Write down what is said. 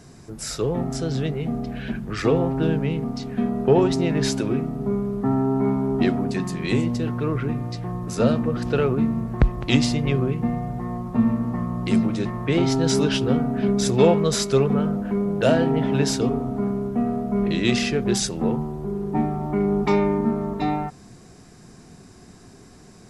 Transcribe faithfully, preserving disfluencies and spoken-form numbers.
Солнце звенеть в желтую медь поздней листвы, и будет ветер кружить запах травы и синевы, и будет песня слышна, словно струна дальних лесов, еще без слов.